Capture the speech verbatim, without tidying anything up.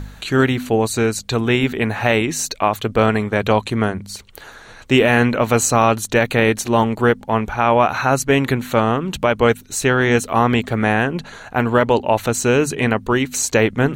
security forces to leave in haste after burning their documents. The end of Assad's decades-long grip on power has been confirmed by both Syria's army command and rebel officers in a brief statement